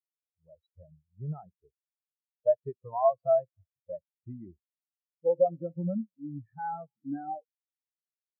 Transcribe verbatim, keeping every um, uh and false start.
West Ham United. That's it from our side. Back to you. Well done, gentlemen. We have now